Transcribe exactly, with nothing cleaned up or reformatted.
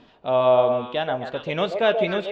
क्या नाम उसका, थेनोस का थेनोस